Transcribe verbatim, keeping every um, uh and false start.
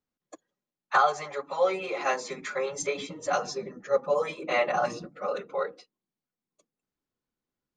Alexandroupoli has two train stations, Alexandroupoli and Alexandroupoli Port.